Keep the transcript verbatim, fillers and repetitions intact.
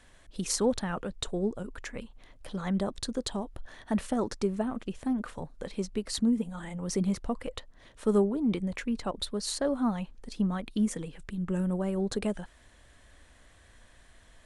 He sought out a tall oak tree, climbed up to the top, and felt devoutly thankful that his big smoothing iron was in his pocket, for the wind in the treetops was so high that he might easily have been blown away altogether.